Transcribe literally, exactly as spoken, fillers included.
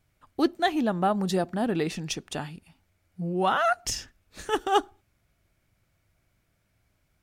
उतना ही लंबा मुझे अपना रिलेशनशिप चाहिए। What?